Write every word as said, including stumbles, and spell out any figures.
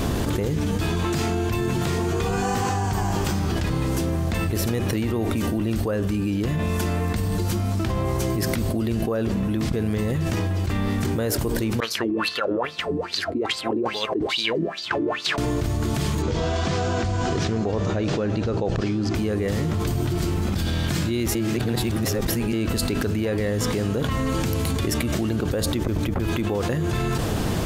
इसमें three row की cooling coil दी गई है। इसकी कूलिंग कॉइल ब्लू पेन में है। मैं इसको थ्री मंथ से यूज कर रहा हूँ। इसकी कूलिंग बहुत अच्छी है। इसमें बहुत हाई क्वालिटी का कॉपर यूज़ किया गया है। ये इसे लेकिन सेप्सी के एक स्टिकर दिया गया है इसके अंदर। इसकी cooling capacity fifty fifty watt है।